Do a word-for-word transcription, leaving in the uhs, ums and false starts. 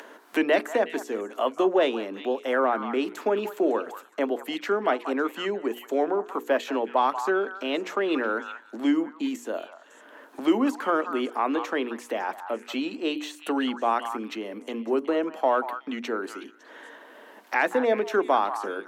The next episode of The Weigh-In will air on May twenty-fourth and will feature my interview with former professional boxer and trainer Lou Issa. Lou is currently on the training staff of G H three Boxing Gym in Woodland Park, New Jersey. As an amateur boxer,